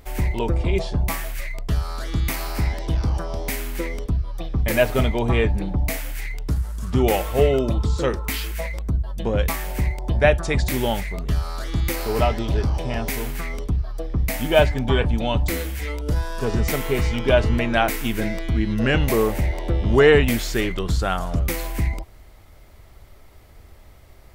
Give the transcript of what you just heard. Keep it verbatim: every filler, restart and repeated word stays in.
location. And that's gonna go ahead and do a whole search. But that takes too long for me. So what I'll do is hit cancel. You guys can do that if you want to, because in some cases you guys may not even remember where you saved those sounds.